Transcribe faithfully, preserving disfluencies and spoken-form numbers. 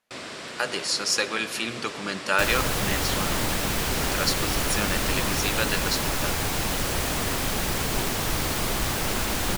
Adesso segue il film documentario "Nel suo nome", trasposizione televisiva dello spettacolo.